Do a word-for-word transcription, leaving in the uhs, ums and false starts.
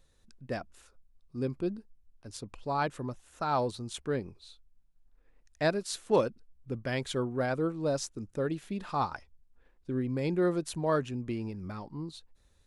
depth, limpid, and supplied from a thousand springs. At its foot, the banks are rather less than thirty feet high, the remainder of its margin being in mountains